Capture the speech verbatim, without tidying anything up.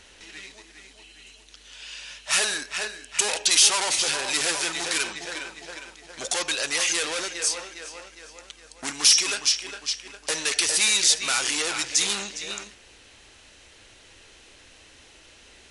هل تعطي شرفها لهذا المجرم مقابل أن يحيا الولد؟ والمشكلة أن كثير مع غياب الدين